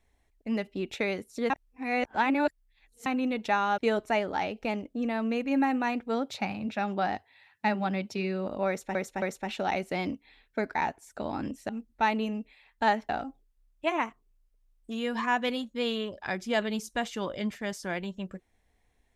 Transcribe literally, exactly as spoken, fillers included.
in the future is just her. I know finding a job, fields I like, and, you know, maybe my mind will change on what I want to do or, spe- or, spe- or specialize in for grad school. And so finding, uh, so yeah. Do you have anything, or do you have any special interests or anything